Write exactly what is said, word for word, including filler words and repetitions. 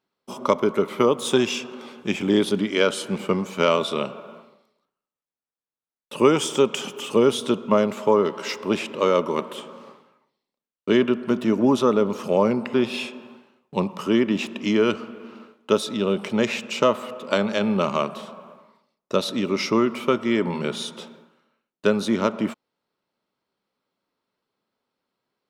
Kapitel vierzig, ich lese die ersten fünf Verse. Tröstet, tröstet mein Volk, spricht euer Gott. Redet mit Jerusalem freundlich und predigt ihr, dass ihre Knechtschaft ein Ende hat, dass ihre Schuld vergeben ist, denn sie hat die